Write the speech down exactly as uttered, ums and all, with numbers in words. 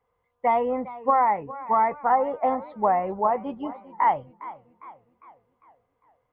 Stay and spray. Spray, pay, and sway. What did you say?